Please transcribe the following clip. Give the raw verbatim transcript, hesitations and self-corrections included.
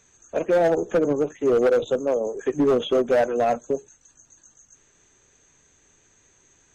marka inaan u tagno dadkii wareersano wixii dhiboo soo gaaray la arko